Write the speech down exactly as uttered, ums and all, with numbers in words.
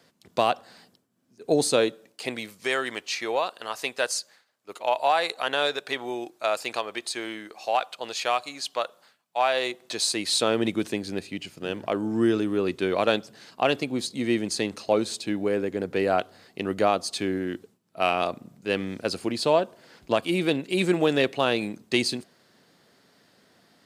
but also can be very mature. And I think that's, look, I, I know that people uh, think I'm a bit too hyped on the Sharkies, but I just see so many good things in the future for them. I really, really do. I don't I don't think we've you've even seen close to where they're going to be at in regards to um, them as a footy side. Like even even when they're playing decent